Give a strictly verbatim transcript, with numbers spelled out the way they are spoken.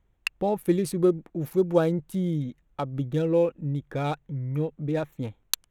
Pon felice ufue buainti abigen lo nika nyo be afin